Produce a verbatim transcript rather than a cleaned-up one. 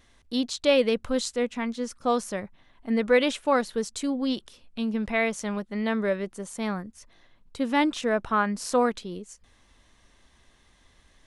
Each day they pushed their trenches closer, and the British force was too weak, in comparison with the number of its assailants, to venture upon sorties.